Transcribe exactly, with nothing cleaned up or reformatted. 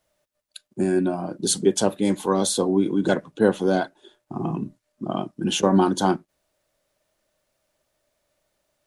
and uh, this will be a tough game for us. So we we got to prepare for that um, uh, in a short amount of time.